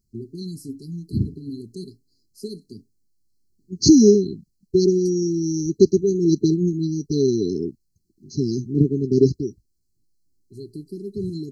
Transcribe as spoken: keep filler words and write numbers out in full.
lo cual necesitas un carro con maletera, ¿cierto? Sí, pero ¿qué tipo de maletera te, o sea, me recomendarías tú? O sea, ¿tú qué recomendarías?